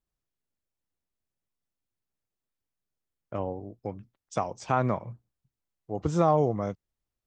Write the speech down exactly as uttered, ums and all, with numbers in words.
哦，我们早餐哦，我不知道我们